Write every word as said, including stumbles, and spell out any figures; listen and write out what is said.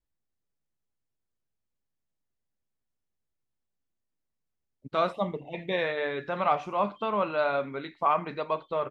انت اصلا بتحب تامر عاشور اكتر ولا ليك في عمرو دياب اكتر؟